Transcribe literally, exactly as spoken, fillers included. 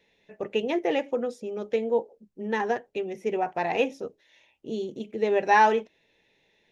porque en el teléfono sí no tengo nada que me sirva para eso. Y y de verdad ahorita